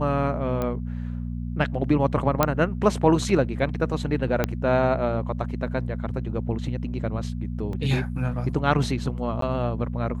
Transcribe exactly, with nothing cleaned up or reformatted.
uh, naik mobil motor kemana-mana, dan plus polusi lagi kan, kita tahu sendiri negara kita, uh, kota kita kan Jakarta juga polusinya tinggi kan Mas gitu. Jadi iya, itu ngaruh sih semua, uh, berpengaruh